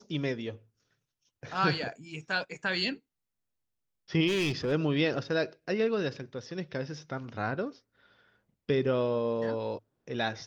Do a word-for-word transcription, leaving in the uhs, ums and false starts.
y medio. Ah, ya, ¿y está, está bien? Sí, se ve muy bien. O sea, la- hay algo de las actuaciones que a veces están raros, ¿Ya? pero las,